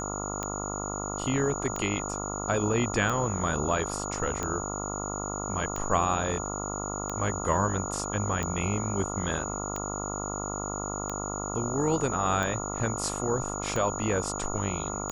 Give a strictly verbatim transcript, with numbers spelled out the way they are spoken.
Here at the gate, I lay down my life's treasure, my pride, my garments, and my name with men. The world and I henceforth shall be as twain,